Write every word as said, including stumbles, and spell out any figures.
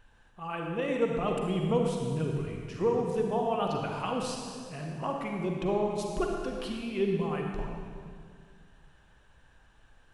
I laid about me most nobly, drove them all out of the house, and locking the doors, put the key in my pocket.